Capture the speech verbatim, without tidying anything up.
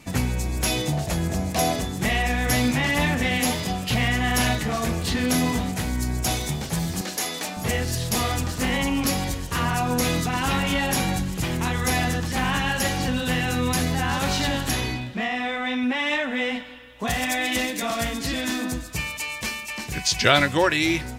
Mary, Mary, can I go to this one thing I would value? I'd rather die than to live without you. Mary, Mary, where are you going to? It's John and Gordy